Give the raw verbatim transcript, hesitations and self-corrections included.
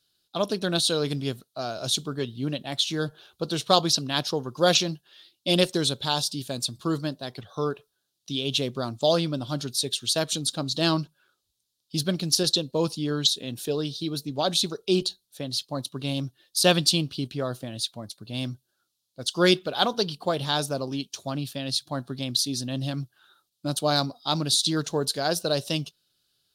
I don't think they're necessarily going to be a, a super good unit next year, but there's probably some natural regression. And if there's a pass defense improvement that could hurt the A J Brown volume and the one hundred six receptions comes down. He's been consistent both years in Philly. He was the wide receiver eight fantasy points per game, seventeen P P R fantasy points per game. That's great, but I don't think he quite has that elite twenty fantasy point per game season in him. That's why I'm I'm going to steer towards guys that I think